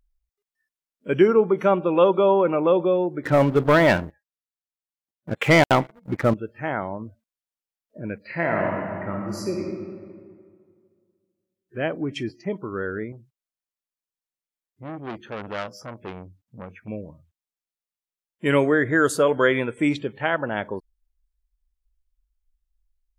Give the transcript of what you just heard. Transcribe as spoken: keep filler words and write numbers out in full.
A doodle becomes a logo, and a logo becomes a brand. A camp becomes a town, and a town becomes a city. That which is temporary usually turns out something much more. You know, we're here celebrating the Feast of Tabernacles.